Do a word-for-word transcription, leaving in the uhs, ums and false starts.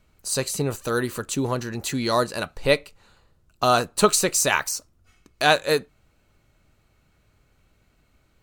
sixteen of thirty for two hundred two yards and a pick. Uh, took six sacks. Uh, it,